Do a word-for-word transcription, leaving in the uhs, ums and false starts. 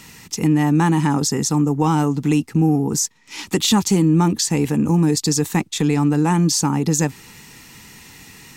in their manor houses on the wild, bleak moors that shut in Monkshaven almost as effectually on the land side as ever.